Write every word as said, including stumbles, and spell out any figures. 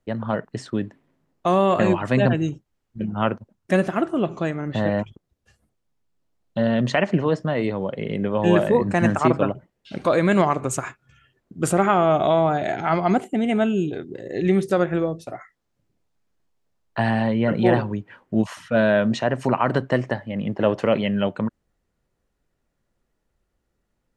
يا نهار اسود. اه كانوا ايوه حرفيا كام شفتها دي. النهارده؟ كانت عرض ولا قايمة انا مش آه فاكر. آه مش عارف اللي فوق اسمها ايه، هو إيه اللي هو اللي فوق أنا كانت نسيت عارضة، والله. قائمين وعارضة صح. بصراحة اه عم- عامة يمين يامال ليه مستقبل حلو قوي بصراحة. آه يا يا كورة. لهوي. وفي آه مش عارف، والعارضه الثالثه يعني انت لو ترى يعني لو كمان